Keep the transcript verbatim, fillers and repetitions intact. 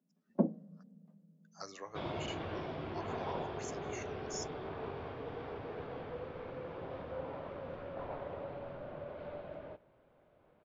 از راه خوشی آخرین فرصت شماست.